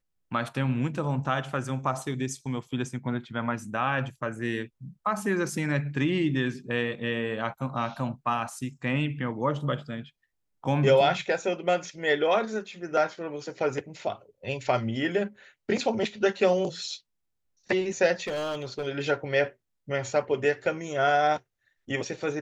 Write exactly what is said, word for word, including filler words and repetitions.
mas tenho muita vontade de fazer um passeio desse com meu filho, assim, quando ele tiver mais idade, fazer passeios assim, né, trilhas, é, é, acam- acampar, assim, camping, eu gosto bastante. Como Eu que... acho que essa é uma das melhores atividades para você fazer com fa- em família, principalmente que daqui a uns seis, sete anos, quando ele já come- começar a poder caminhar e você fazer